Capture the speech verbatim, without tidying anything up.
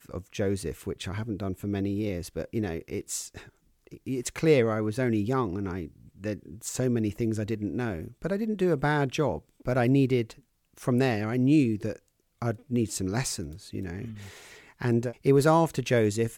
of Joseph, which I haven't done for many years. But you know, it's it's clear I was only young, and I there so many things I didn't know. But I didn't do a bad job. But I needed from there. I knew that I'd need some lessons, you know. Mm. And it was after Joseph